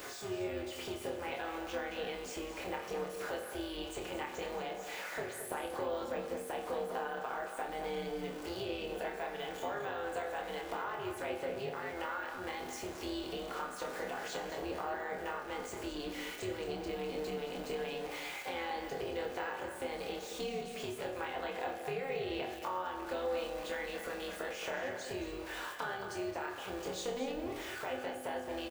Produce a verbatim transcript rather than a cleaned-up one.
huge piece of my own journey into connecting with pussy, to connecting with her cycles, right? The cycles of our feminine beings, our feminine hormones, our feminine bodies, right? That we are not meant to be in constant production, that we are not meant to be doing and doing and doing and doing. And, you know, that has been a huge piece of my, like a very ongoing journey for me for sure, to undo that conditioning, right? That says we need